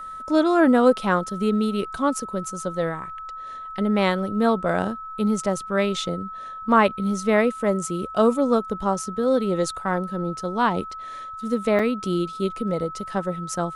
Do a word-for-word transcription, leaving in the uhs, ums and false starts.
little or no account of the immediate consequences of their act, and a man like Milburgh, in his desperation, might, in his very frenzy, overlook the possibility of his crime coming to light through the very deed he had committed to cover himself